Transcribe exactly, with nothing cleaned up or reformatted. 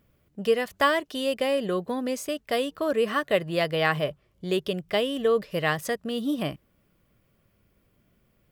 गिरफ्तार किए गए लोगों में से कई को रिहा कर दिया गया है, लेकिन कई लोग हिरासत में ही हैं।